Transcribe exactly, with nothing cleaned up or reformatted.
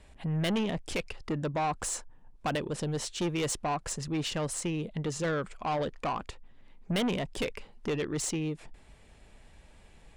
and many a kick did the box, but it was a mischievous box, as we shall see, and deserved all it got. Many a kick did it receive.